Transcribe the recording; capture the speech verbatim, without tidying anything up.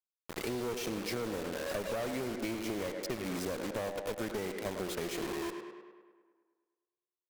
English and German. I value engaging activities that involve everyday conversation.